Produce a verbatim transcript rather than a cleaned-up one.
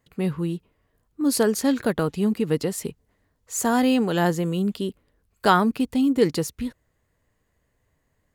میں ہوئی مسلسل کٹوتیوں کی وجہ سے سارے ملازمین کی کام کے تئیں دلچسپی